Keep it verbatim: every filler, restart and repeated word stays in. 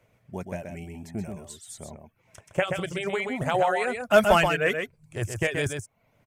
what that means. Who knows? So, Councilman Dean Wheaton, how are you? I'm fine today. It's, it's, it's,